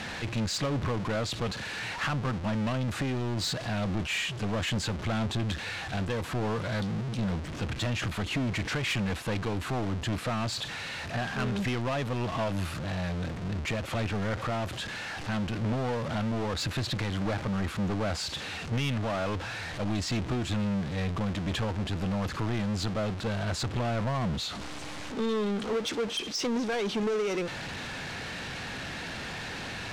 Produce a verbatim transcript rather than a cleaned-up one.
making slow progress, but hampered by minefields uh, which the Russians have planted, and therefore um, you know, the potential for huge attrition if they go forward too fast. Uh, and mm. the arrival of uh, jet fighter aircraft and more and more sophisticated weaponry from the West. Meanwhile, uh, we see Putin uh, going to be talking to the North Koreans about uh, a supply of arms. Mm, which, which seems very humiliating.